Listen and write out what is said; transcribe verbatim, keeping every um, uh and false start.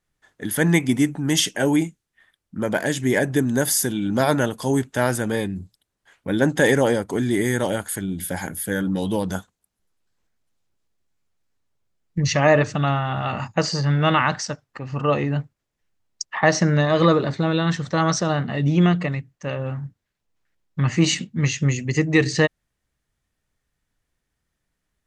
الفن الجديد مش قوي، ما بقاش بيقدم نفس المعنى القوي بتاع زمان. ولا انت ايه رأيك؟ قول لي ايه رأيك في ال- في ح- في الموضوع ده. مش عارف، انا حاسس ان انا عكسك في الرأي ده. حاسس ان اغلب الافلام اللي انا شفتها مثلا قديمة كانت آه، مفيش مش مش بتدي رسالة.